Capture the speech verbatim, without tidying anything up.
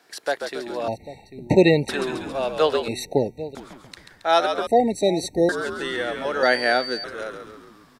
expect to uh, put into uh, building a squirt. Uh, the performance on the squirt, the uh, motor I have, it, uh,